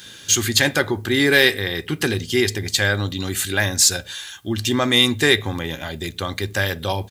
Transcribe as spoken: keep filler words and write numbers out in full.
sufficiente a coprire eh, tutte le richieste che c'erano di noi freelance ultimamente, come hai detto anche te, dopo